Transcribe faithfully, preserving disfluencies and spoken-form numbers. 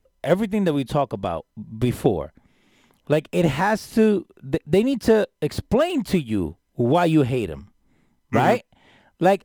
everything that we talk about before, like it has to, they need to explain to you why you hate him, right? Mm-hmm. Like